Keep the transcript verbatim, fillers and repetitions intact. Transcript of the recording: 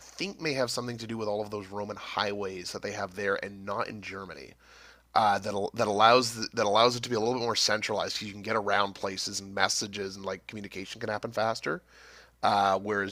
think may have something to do with all of those Roman highways that they have there and not in Germany. Uh, that that allows the, that allows it to be a little bit more centralized. So you can get around places and messages and like communication can happen faster. Uh, whereas